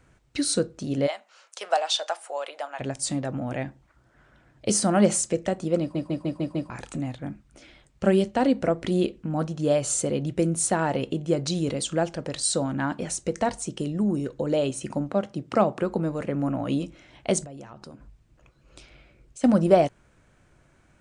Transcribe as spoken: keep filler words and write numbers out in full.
più sottile che va lasciata fuori da una relazione d'amore, e sono le aspettative nei, nei, nei, nei partner. Proiettare i propri modi di essere, di pensare e di agire sull'altra persona e aspettarsi che lui o lei si comporti proprio come vorremmo noi è sbagliato. Siamo diversi.